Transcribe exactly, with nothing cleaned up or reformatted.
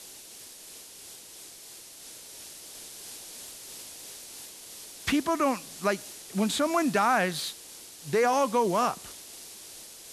People don't, like, when someone dies, they all go up.